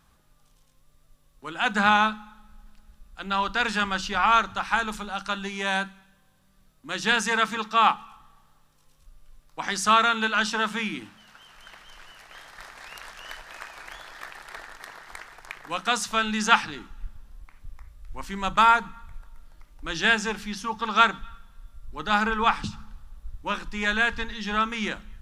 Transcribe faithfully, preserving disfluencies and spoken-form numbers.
والأدهى أنه ترجم شعار تحالف الأقليات مجازر في القاع وحصارا للأشرفية وقصفا لزحلة، وفيما بعد مجازر في سوق الغرب ودهر الوحش واغتيالات إجرامية